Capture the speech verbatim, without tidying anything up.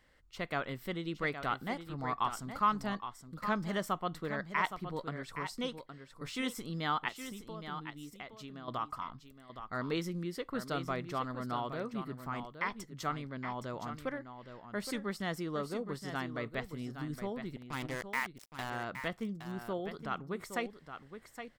Check out infinity break dot net for more awesome content. Awesome and come hit us up on Twitter at people underscore snake or shoot us an email at sneakmovies at gmail dot com. Our amazing music was done by Johnny Ronaldo, who you can find at Johnny Ronaldo on Twitter. Our super snazzy logo was designed by Bethany Luthold. You can find her at uh, bethany luthold dot wixsite.